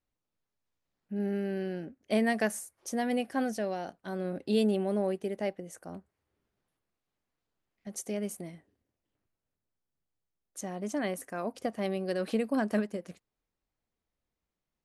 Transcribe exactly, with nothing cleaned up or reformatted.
うーん。え、なんかす、ちなみに彼女は、あの、家に物を置いてるタイプですか？あ、ちょっと嫌ですね。じゃああれじゃないですか。起きたタイミングでお昼ご飯食べてるとき